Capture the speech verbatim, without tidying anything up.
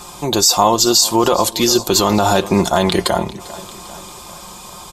des Hauses wurde auf diese Besonderheiten eingegangen.